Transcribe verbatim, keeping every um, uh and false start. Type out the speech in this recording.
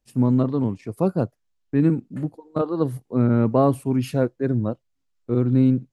Müslümanlardan oluşuyor. Fakat benim bu konularda da e, bazı soru işaretlerim var. Örneğin